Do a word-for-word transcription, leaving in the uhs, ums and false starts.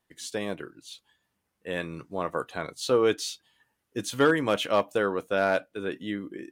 standards in one of our tenants. So it's it's very much up there with that, that you